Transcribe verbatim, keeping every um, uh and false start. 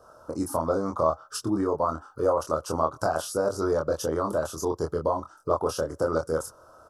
Itt van velünk a stúdióban a javaslatcsomag társszerzője, Becsei András, az o té pé Bank lakossági területért